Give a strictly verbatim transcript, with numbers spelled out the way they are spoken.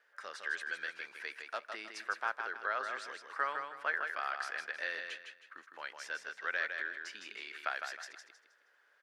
Clusters mimicking fake updates for popular browsers like Chrome, Firefox, and Edge. Proofpoint said the threat actor T A five sixty.